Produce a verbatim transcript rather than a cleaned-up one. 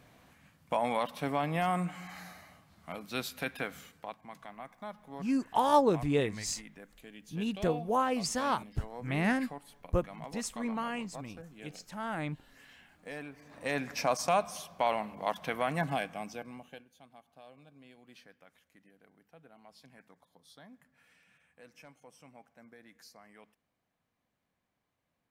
You, all of yous, need to wise up, man. But this reminds me, it's time. Էլ չասած, պարոն Վարդևանյան, հայ անձեռնմխելիության հաղթահարումն էլ մի ուրիշ հետաքրքիր երևույթ է, դրա մասին հետո կխոսենք։ Էլ չեմ խոսում հոկտեմբերի քսաներկու